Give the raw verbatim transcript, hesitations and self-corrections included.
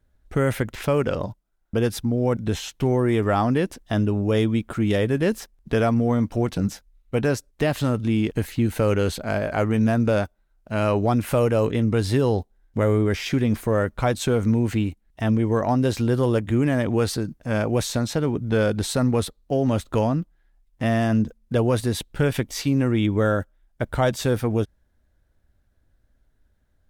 perfect photo, but it's more the story around it and the way we created it that are more important. But there's definitely a few photos. I, I remember uh, one photo in Brazil where we were shooting for a kitesurf movie, and we were on this little lagoon, and it was uh, was sunset. The the sun was almost gone, and there was this perfect scenery where a kitesurfer was